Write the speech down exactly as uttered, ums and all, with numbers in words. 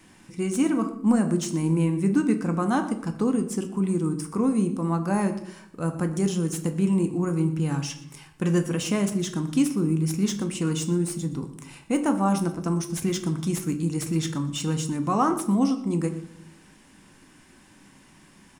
В резервах мы обычно имеем в виду бикарбонаты, которые циркулируют в крови и помогают поддерживать стабильный уровень pH, предотвращая слишком кислую или слишком щелочную среду. Это важно, потому что слишком кислый или слишком щелочной баланс может негативно